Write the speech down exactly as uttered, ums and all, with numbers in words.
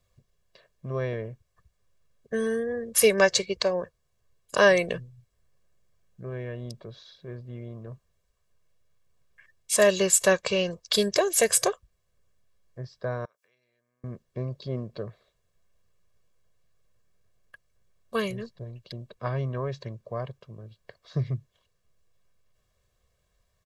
Nueve. Mm, sí, más chiquito aún. Ay, no. Nueve añitos, es divino. Sale está que en quinto, sexto. Está en, en quinto. Bueno, Está en quinto. Ay, no, está en cuarto, marica.